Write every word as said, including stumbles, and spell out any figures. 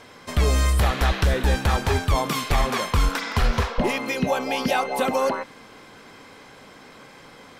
Even when me out the road.